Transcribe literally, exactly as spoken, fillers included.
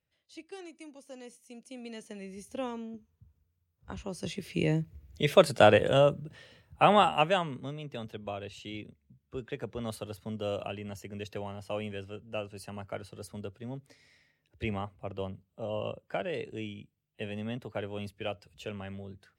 Și când e timpul să ne simțim bine, să ne distrăm, așa o să și fie. E foarte tare. Uh, acum aveam în minte o întrebare și p- cred că până o să răspundă Alina, se gândește Oana sau invers, dați-vă seama care o să răspundă primul. Prima, pardon. Uh, care e evenimentul care v-a inspirat cel mai mult